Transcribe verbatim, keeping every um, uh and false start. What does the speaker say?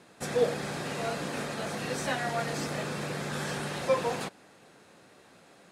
Cool. Well, the center one is